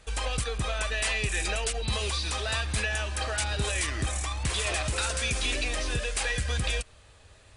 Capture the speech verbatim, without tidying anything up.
Fuck about a hater, no emotions, laugh now, cry later. Yeah, I be getting to the paper, give